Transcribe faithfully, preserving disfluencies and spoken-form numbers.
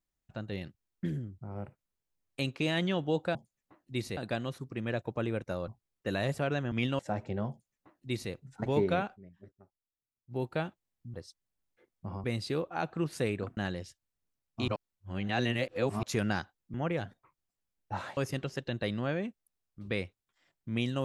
bastante bien. A ver. ¿En qué año Boca, dice, ganó su primera Copa Libertadores? Te la debes saber de mil novecientos. ¿Sabes que no? Dice, ¿Sabes Boca, que me cuesta? Boca ves, Ajá. venció a Cruzeiro finales. Y Ajá. finales es funcional. Memoria. Ay. mil novecientos setenta y nueve, B. mil novecientos